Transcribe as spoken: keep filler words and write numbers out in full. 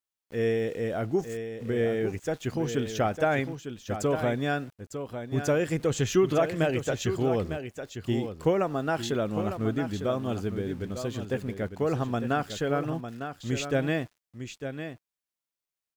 הגוף בריצת שחרור של שעתיים, לצורך העניין, הוא צריך התאוששות רק מהריצת שחרור הזה. כי כל המנח שלנו, אנחנו יודעים, דיברנו על זה בנושא של טכניקה, כל המנח שלנו משתנה, משתנה.